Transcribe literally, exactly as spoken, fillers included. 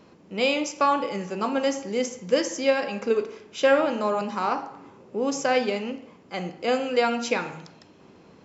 Names found in the nominees' list this year include Cheryl Noronha, Wu Tsai Yen and Ng Liang Chiang.